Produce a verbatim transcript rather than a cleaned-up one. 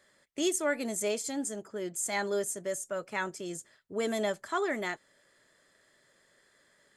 These organizations include San Luis Obispo County's Women of Color Network,